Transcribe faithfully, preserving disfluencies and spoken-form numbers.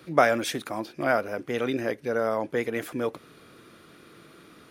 bij aan de zuidkant. Nou ja, de Perelien heb ik er al een paar keer informeel